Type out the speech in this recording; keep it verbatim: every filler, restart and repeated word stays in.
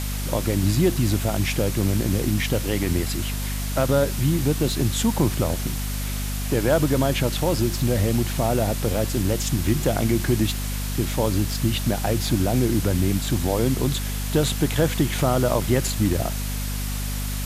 organisiert diese Veranstaltungen in der Innenstadt regelmäßig. Aber wie wird das in Zukunft laufen? Der Werbegemeinschaftsvorsitzende Helmut Fahle hat bereits im letzten Winter angekündigt, den Vorsitz nicht mehr allzu lange übernehmen zu wollen, und das bekräftigt Fahle auch jetzt wieder.